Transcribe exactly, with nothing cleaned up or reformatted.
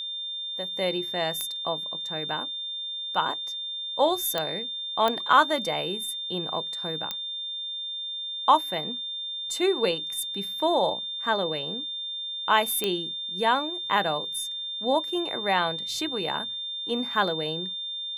the thirty-first of October, but also on other days in October. Often, two weeks before Halloween, I see young adults walking around Shibuya in Halloween